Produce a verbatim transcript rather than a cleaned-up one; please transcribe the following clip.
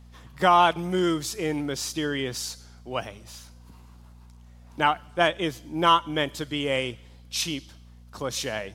God moves in mysterious ways. Now, that is not meant to be a cheap cliche.